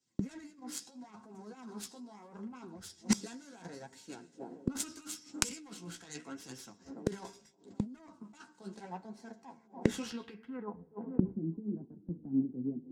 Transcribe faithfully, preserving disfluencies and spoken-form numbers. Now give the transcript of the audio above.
Ya veremos cómo acomodamos, cómo armamos la nueva redacción. Nosotros queremos buscar el consenso, pero no va contra la concertada. Eso es lo que quiero que se entienda perfectamente bien.